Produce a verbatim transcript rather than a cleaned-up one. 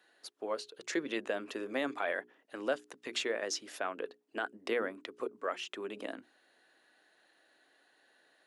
Sporst attributed them to the vampire and left the picture as he found it, not daring to put brush to it again.